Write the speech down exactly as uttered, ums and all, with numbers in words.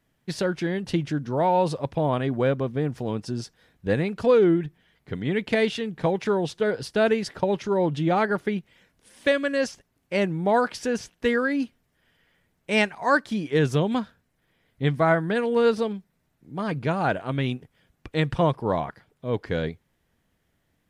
researcher and teacher draws upon a web of influences that include communication, cultural stu- studies, cultural geography, feminist and Marxist theory, anarchism, environmentalism, my God, I mean, and punk rock. Okay.